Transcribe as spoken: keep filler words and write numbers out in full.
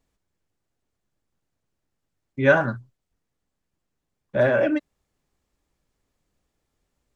Yani. E, emin